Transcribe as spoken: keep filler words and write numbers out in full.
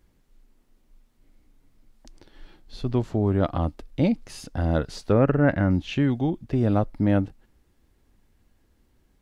Så då får jag att x är större än tjugo delat med